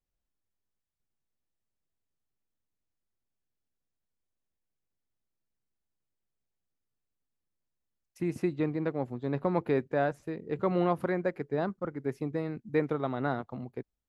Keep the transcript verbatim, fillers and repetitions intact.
Sí, sí, yo entiendo cómo funciona. Es como que te hace, es como una ofrenda que te dan porque te sienten dentro de la manada, como que